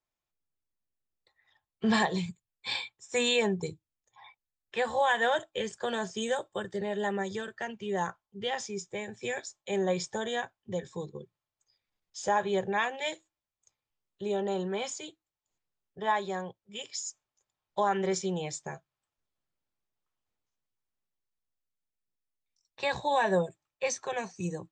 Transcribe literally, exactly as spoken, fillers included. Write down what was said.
Vale. Siguiente. ¿Qué jugador es conocido por tener la mayor cantidad de asistencias en la historia del fútbol? ¿Xavi Hernández, Lionel Messi, Ryan Giggs o Andrés Iniesta? ¿Qué jugador es conocido